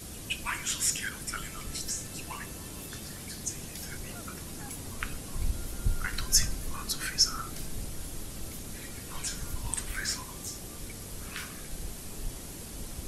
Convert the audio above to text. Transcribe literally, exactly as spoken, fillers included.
Why are you so scared of telling her these things? Why? I don't even know how to face her. I don't even know how to face her.